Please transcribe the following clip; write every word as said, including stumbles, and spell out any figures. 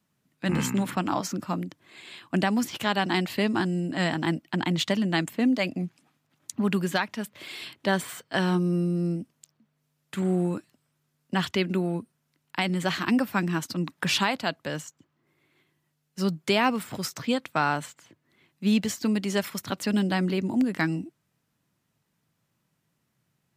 wenn das nur von außen kommt. Und da muss ich gerade an einen Film, an, äh, an, ein, an eine Stelle in deinem Film denken, wo du gesagt hast, dass ähm, du, nachdem du eine Sache angefangen hast und gescheitert bist, so derbe frustriert warst. Wie bist du mit dieser Frustration in deinem Leben umgegangen?